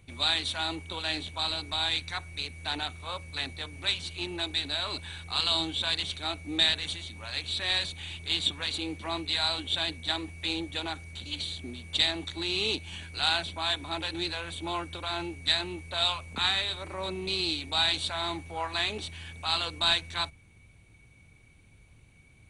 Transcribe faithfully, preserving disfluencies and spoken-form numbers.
Device arm two lines followed by Kapit Tanaka. Plenty of brace in the middle. Alongside is Count Medicis. Relexes is racing from the outside. Jumping Jonah Kiss Me Gently. Last five hundred meters more to run. Gentle Irony by some four lengths. Followed by Kapit.